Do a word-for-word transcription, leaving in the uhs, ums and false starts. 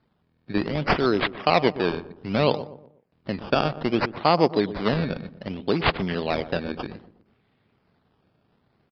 The answer is probably no. In fact, it is probably draining and wasting your life energy.